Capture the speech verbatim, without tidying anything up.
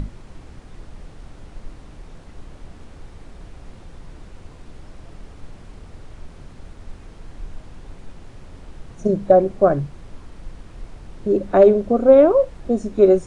Sí, tal cual. Y hay un correo que si quieres